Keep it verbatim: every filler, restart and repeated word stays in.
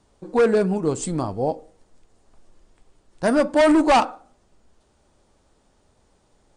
ကွယ်လွဲမှုတော့ရှိမှာပေါ့ဒါပေမဲ့ပေါလုက